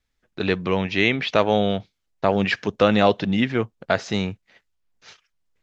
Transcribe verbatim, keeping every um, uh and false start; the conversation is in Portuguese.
do LeBron James, estavam estavam disputando em alto nível, assim,